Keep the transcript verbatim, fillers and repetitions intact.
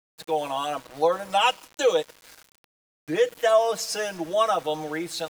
going on. I'm learning not to do it. Did thou send one of them recently?